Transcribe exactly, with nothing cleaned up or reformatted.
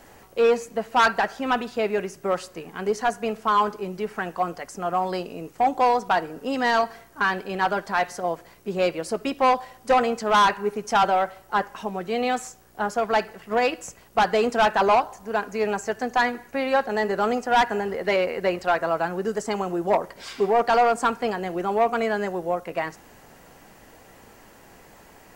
is the fact that human behavior is bursty. And this has been found in different contexts, not only in phone calls, but in email and in other types of behavior. So people don't interact with each other at homogeneous uh, sort of like rates, but they interact a lot during a certain time period, and then they don't interact, and then they, they interact a lot. And we do the same when we work. We work a lot on something, and then we don't work on it, and then we work again.